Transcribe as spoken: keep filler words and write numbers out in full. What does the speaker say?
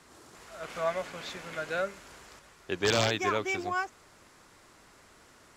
Apparemment faut suivre madame. Aidez-la, aidez-la aux saisons.